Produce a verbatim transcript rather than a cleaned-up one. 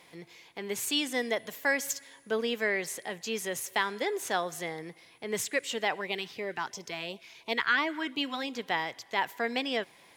and the season that the first believers of Jesus found themselves in, in the scripture that we're going to hear about today. And I would be willing to bet that for many of